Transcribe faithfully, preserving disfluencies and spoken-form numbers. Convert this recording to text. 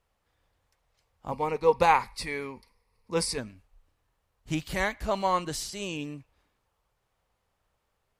I want to go back to, listen, he can't come on the scene